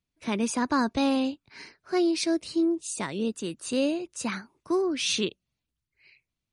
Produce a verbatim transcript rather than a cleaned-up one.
可爱的小宝贝，欢迎收听小月姐姐讲故事。